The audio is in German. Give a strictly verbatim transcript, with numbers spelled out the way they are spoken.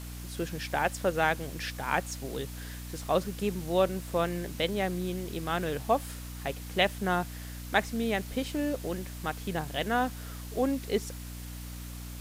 zwischen Staatsversagen und Staatswohl. Es ist rausgegeben worden von Benjamin Emanuel Hoff, Heike Kleffner, Maximilian Pichel und Martina Renner und ist